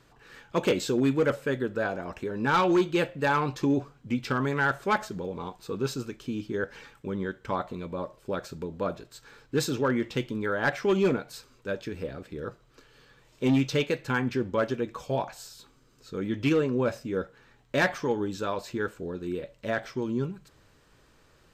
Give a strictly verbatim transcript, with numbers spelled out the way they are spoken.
Okay, so we would have figured that out here. Now we get down to determining our flexible amount. So this is the key here when you're talking about flexible budgets. This is where you're taking your actual units that you have here, and you take it times your budgeted costs. So you're dealing with your actual results here for the actual units.